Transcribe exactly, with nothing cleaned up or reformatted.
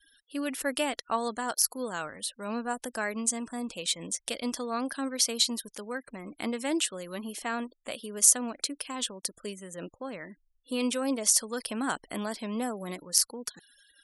He would forget all about school hours, roam about the gardens and plantations, get into long conversations with the workmen, and eventually, when he found that he was somewhat too casual to please his employer, he enjoined us to look him up and let him know when it was school time.